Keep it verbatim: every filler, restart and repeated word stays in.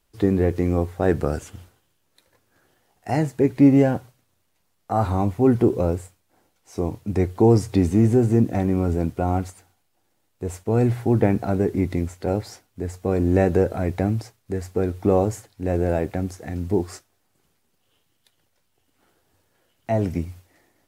in rating of fibers. As bacteria are harmful to us, so they cause diseases in animals and plants. They spoil food and other eating stuffs. They spoil leather items. They spoil clothes, leather items and books. Algae.